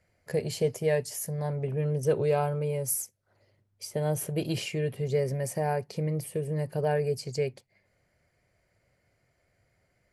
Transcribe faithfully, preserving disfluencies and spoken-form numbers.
Ka- İş etiği açısından birbirimize uyar mıyız? İşte nasıl bir iş yürüteceğiz? Mesela kimin sözü ne kadar geçecek?